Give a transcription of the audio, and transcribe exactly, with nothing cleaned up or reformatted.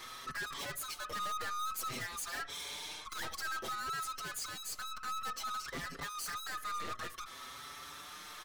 Jetzt ist mit dem Ende zu Hause. Aktuelle Situation ist natürlich eher im Sonderverkehr.